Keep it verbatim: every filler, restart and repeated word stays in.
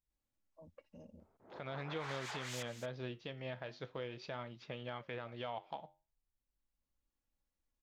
OK。可能很久没有见面，但是一见面还是会像以前一样非常的要好。